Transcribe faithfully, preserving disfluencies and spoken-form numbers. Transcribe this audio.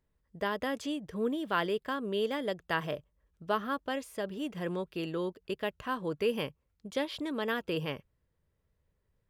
दादाजी धूनीवाले का मेला लगता है, वहाँ पर सभी धर्मों के लोग इकट्ठा होते हैं, जश्न मनाते हैं।